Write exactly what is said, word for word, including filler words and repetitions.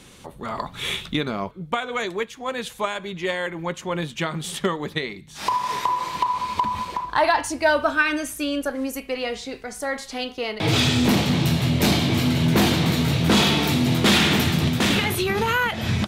Well, you know. By the way, which one is Flabby Jared and which one is Jon Stewart with AIDS? I got to go behind the scenes on a music video shoot for Serj Tankian. And you guys hear that?